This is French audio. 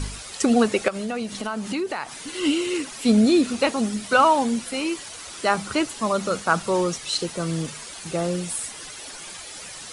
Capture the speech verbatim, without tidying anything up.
Tout le monde était comme, no, you cannot do that. Fini, il faut que tu aies ton diplôme, tu sais. Puis après, tu prendras ta, ta pause. Puis j'étais comme, guys,